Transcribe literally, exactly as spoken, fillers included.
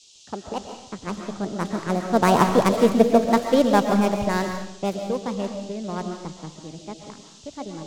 Komplett nach dreißig Sekunden war schon alles vorbei. Auch die anschließende Flucht nach Schweden war vorher geplant. Wer sich so verhält, will morden. Das war für die Richter klar. Petra Diemann.